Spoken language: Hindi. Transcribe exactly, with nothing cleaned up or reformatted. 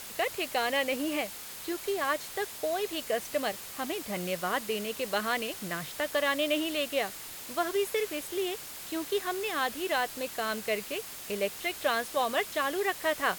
का ठिकाना नहीं है, क्योंकि आज तक कोई भी कस्टमर हमें धन्यवाद देने के बहाने नाश्ता कराने नहीं ले गया, वह भी सिर्फ इसलिए क्योंकि हमने आधी रात में काम करके इलेक्ट्रिक ट्रांसफॉर्मर चालू रखा था।